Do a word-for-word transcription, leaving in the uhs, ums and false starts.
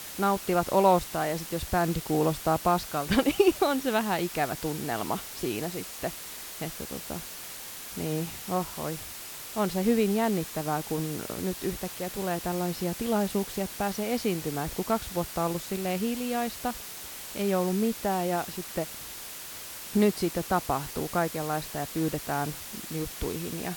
nauttivat olostaan ja sitten jos bändi kuulostaa paskalta, niin on se vähän ikävä tunnelma siinä sitten. Että tota, niin, ohoi. On se hyvin jännittävää, kun nyt yhtäkkiä tulee tällaisia tilaisuuksia, että pääsee esiintymään. Et kun kaksi vuotta on ollut silleen hiljaista, ei ollut mitään ja sitten nyt siitä tapahtuu kaikenlaista ja pyydetään juttuihin ja